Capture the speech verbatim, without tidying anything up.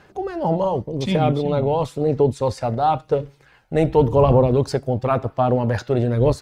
Como é normal, quando sim, você abre sim. um negócio, nem todo só se adapta, nem todo colaborador que você contrata para uma abertura de negócio